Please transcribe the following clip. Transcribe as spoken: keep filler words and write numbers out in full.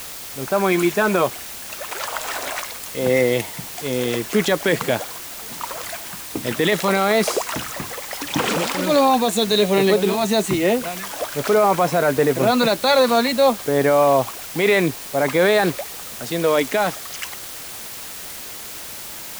Lo estamos invitando eh, eh, Chucha Pesca. El teléfono es... Después lo vamos a pasar al teléfono, lo vamos a hacer así, ¿eh? Dale. Después lo vamos a pasar al teléfono. Cerrando la tarde, Pablito. Pero miren, para que vean, haciendo bycast.